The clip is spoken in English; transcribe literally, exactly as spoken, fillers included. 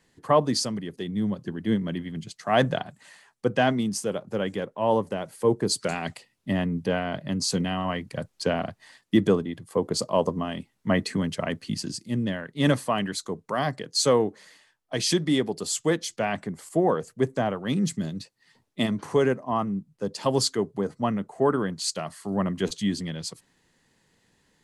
Probably somebody, if they knew what they were doing, might have even just tried that. But that means that, that I get all of that focus back. And uh, and so now I got uh, the ability to focus all of my my two inch eyepieces in there in a finder scope bracket. So I should be able to switch back and forth with that arrangement and put it on the telescope with one and a quarter inch stuff for when I'm just using it as a